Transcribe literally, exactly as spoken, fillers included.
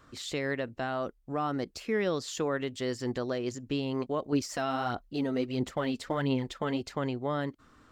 shared about raw materials shortages and delays being what we saw, you know, maybe in twenty twenty and twenty twenty-one.